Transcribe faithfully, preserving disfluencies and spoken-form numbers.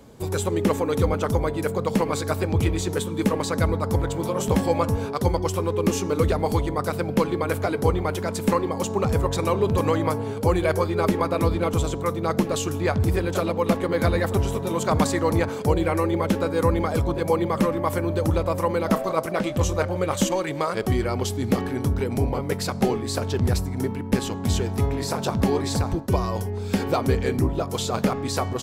Θε στο μικρόφωνο και όματζα ακόμα γυρεύω το χρώμα. Σε κάθε μου κίνηση μες στον τη βρώμα. Σαν κάνω τα κόμπλεξ μου δώρο στο χώμα. Ακόμα κοστώνω το νου σου με λόγια μαγωγήμα. Κάθε μου κολλήμα, νεύκαλε πόνιμα. Και κάτσε φρόνημα. Ώσπου να εύρωξαν όλο το νόημα. Όνειρα επώδυνα βήματα, νόδινα τζόσα σε πρότεινα ακούν τα σουλία. Ήθελε τζάλα πολλά πιο μεγάλα, γι' αυτό και στο τέλος γάμα ηρωνία. Όνειρα ανώνυμα και τα τερώνυμα. Έλκονται μόνιμα, γνώριμα. Φαίνονται ούλα τα δρόμενα καυκόδα πριν να γλιτώσω τα επόμενα σώριμα. Επήρα μου στην άκρη του γκρεμού, μα με ξαπόλυσα. Και μια στιγμή πριν πέσω πίσω, εδίκλεισα. Τζαπόρισα που πάω. Δάμε ενούλα όσα αγάπησα.